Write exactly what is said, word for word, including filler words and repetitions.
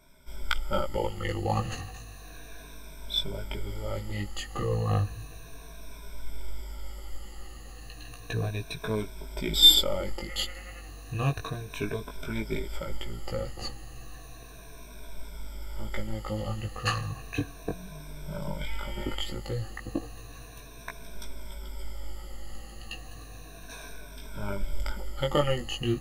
uh, bone meal one. So I do I need to go uh, do I need to go this side? It's not going to look pretty if I do that. How can I go underground? Now it connects to the... Um, I'm gonna do,